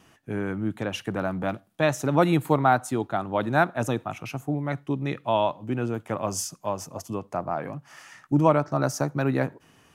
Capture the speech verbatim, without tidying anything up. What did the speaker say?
műkereskedelemben. Persze, vagy információkán, vagy nem, ez amit már sosem fogunk megtudni, a bűnözőkkel az, az, az tudottá váljon. Udvarjatlan leszek, mert ugye